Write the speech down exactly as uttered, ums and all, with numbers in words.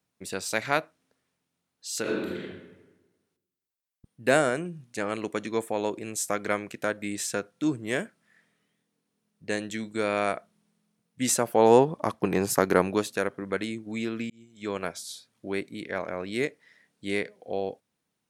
bisa sehat, seger. Dan jangan lupa juga follow Instagram kita di Setuhnya. Dan juga bisa follow akun Instagram gue secara pribadi, Willy Yonas. W I L L Y Y O